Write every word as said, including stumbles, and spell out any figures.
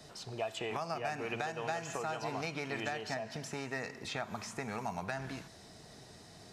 Gerçi valla ben, ben, ben sadece ne gelir derken kimseyi de şey yapmak istemiyorum ama ben bir